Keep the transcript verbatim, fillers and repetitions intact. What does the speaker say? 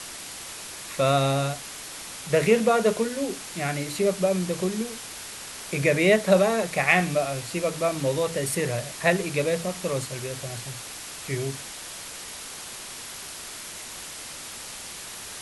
ف ده غير بقى ده كله، يعني سيبك بقى من ده كله، ايجابياتها بقى كعام بقى، سيبك بقى من موضوع تأثيرها، هل ايجابياتها اكتر ولا سلبياتها مثلا؟ شوف.